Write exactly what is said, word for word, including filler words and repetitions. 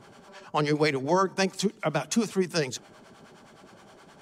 On your way to work, think about two or three things.